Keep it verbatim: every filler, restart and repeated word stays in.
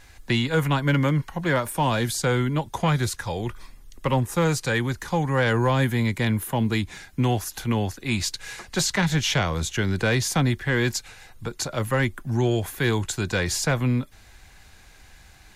The overnight minimum, probably about five, so not quite as cold. But on Thursday, with colder air arriving again from the north to north-east, just scattered showers during the day, sunny periods, but a very raw feel to the day. Seven